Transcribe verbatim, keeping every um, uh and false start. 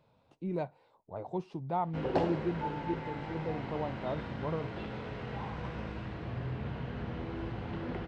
تقيله، وهيخشوا بدعم قوي جدا جدا جدا. وطبعا انت عارف بره